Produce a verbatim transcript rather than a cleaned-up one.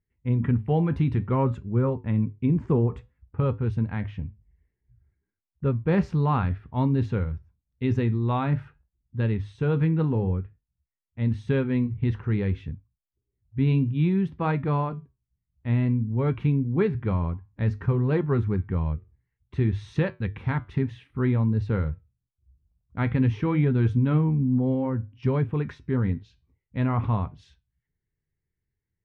in conformity to God's will and in thought, purpose, and action. The best life on this earth is a life that is serving the Lord and serving His creation, being used by God and working with God as co-laborers with God to set the captives free on this earth. I can assure you there's no more joyful experience in our hearts